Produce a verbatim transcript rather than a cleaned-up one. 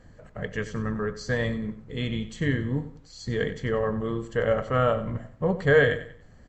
I just remembered saying eighty-two, C I T R moved to F M. Okay,